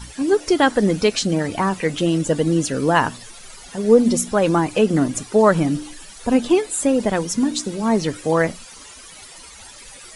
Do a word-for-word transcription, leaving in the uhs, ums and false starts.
I looked it up in the dictionary after James Ebenezer left. I wouldn't display my ignorance before him, but I can't say that I was much the wiser for it.